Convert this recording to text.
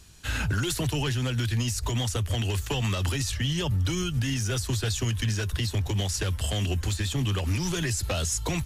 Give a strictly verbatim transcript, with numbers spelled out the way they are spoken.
Le centre régional de tennis commence à prendre forme à Bressuire. Deux des associations utilisatrices ont commencé à prendre possession de leur nouvel espace.